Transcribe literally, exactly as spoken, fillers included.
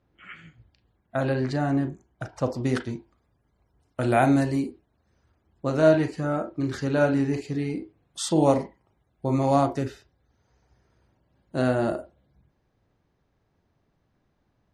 على الجانب التطبيقي العملي، وذلك من خلال ذكر صور ومواقف